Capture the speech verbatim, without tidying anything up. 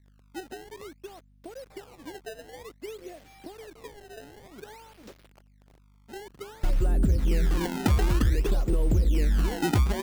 You've been shot! Put it down! You've been shoot yet! Put it down! Black Christmas, the clap, no witness.